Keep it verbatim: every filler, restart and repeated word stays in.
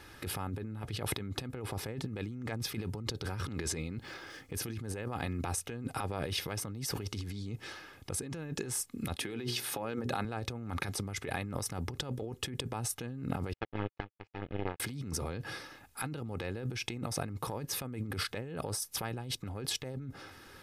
gefahren bin, habe ich auf dem Tempelhofer Feld in Berlin ganz viele bunte Drachen gesehen. Jetzt würde ich mir selber einen basteln, aber ich weiß noch nicht so richtig wie. Das Internet ist natürlich voll mit Anleitungen. Man kann zum Beispiel einen aus einer Butterbrottüte basteln, aber ich habe fliegen soll. Andere Modelle bestehen aus einem kreuzförmigen Gestell aus zwei leichten Holzstäben.